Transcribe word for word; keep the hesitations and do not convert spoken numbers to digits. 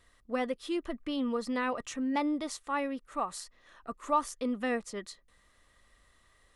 Where the cube had been was now a tremendous fiery cross, a cross inverted.